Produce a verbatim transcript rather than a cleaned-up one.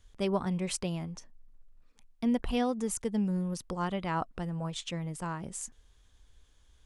they will understand. And the pale disk of the moon was blotted out by the moisture in his eyes.